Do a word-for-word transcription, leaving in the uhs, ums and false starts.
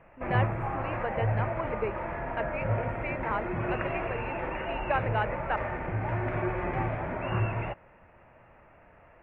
Nurse ਸੂਈ ਬਦਲਣਾ ਭੁੱਲ ਗਈ ਅਤੇ ਉਸੇ ਨਾਲ ਅਗਲੇ ਮਰੀਜ਼ ਨੂੰ ਟੀਕਾ ਲਗਾ ਦਿੱਤਾ।